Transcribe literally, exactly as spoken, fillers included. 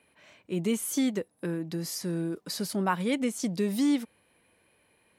et décident euh, de se, se sont mariés, décident de vivre